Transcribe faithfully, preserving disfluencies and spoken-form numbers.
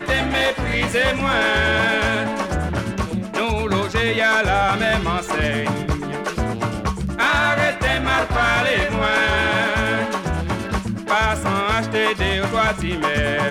T'es méprisé moins. Nous loger à la même enseigne. Arrêtez mal parler moins. Passant acheter des toits d'hiver.